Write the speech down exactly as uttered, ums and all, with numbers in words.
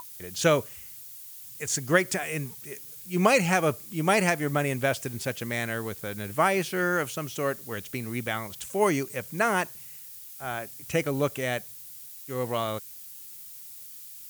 So it's a great time. You might have a you might have your money invested in such a manner with an advisor of some sort where it's being rebalanced for you. If not, uh, take a look at your overall